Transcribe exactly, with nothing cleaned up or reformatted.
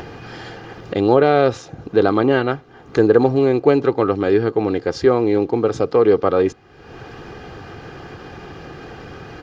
En horas de la mañana tendremos un encuentro con los medios de comunicación y un conversatorio para